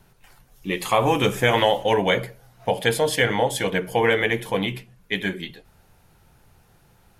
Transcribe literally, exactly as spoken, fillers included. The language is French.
Les travaux de Fernand Hollweg portent essentiellement sur des problèmes électroniques et de vide.